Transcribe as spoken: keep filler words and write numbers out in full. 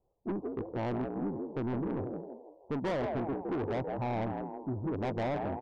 Inte farligt för mig. Som bara kunde spåra fan i hela världen.